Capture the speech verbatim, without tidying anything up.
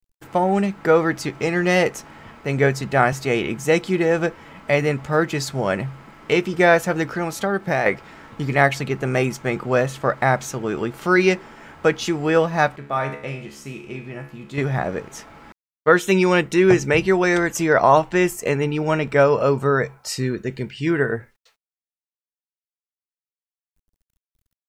phone, go over to Internet, then go to Dynasty eight Executive, and then purchase one. If you guys have the Criminal Starter Pack, you can actually get the Maze Bank West for absolutely free, but you will have to buy the agency even if you do have it. First thing you want to do is make your way over to your office, and then you want to go over to the computer.